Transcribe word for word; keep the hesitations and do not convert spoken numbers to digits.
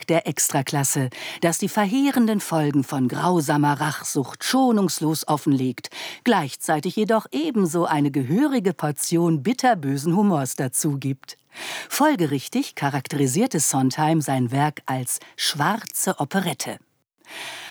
der Extraklasse, das die verheerenden Folgen von grausamer Rachsucht schonungslos offenlegt, gleichzeitig jedoch ebenso eine gehörige Portion bitterbösen Humors dazu gibt. Folgerichtig charakterisierte Sondheim sein Werk als schwarze Operette.